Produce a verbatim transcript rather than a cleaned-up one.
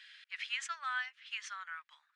If he's alive, he's honorable.